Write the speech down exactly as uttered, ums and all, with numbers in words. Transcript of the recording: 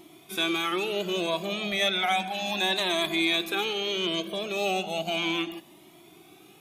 سمعوه وهم يلعبون لاهية قلوبهم